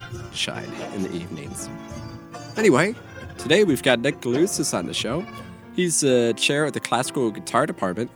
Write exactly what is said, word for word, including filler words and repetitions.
shine in the evenings. Anyway, today we've got Nick Galusis on the show. He's a chair at the classical guitar department